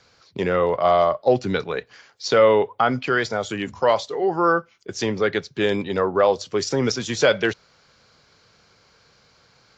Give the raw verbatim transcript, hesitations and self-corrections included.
you know, uh, ultimately. So I'm curious now, so you've crossed over. It seems like it's been, you know, relatively seamless. As you said, there's